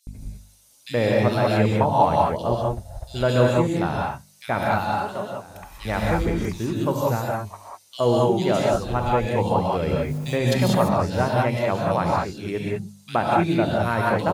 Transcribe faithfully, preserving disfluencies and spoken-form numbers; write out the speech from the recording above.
Để thuật lại niềm mong mỏi của ông, lời đầu tiên là cảm tạ nhà phê bình xứ không gian. Âu cũng nhờ sự hoan nghênh của mọi người nên trong khoảng thời gian nhanh chóng hoàn thành sự biến, bản in lần hai của